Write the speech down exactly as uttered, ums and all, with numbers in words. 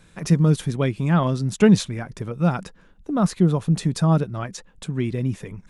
Active most of his waking hours, and strenuously active at that, the masker is often too tired at night to read anything.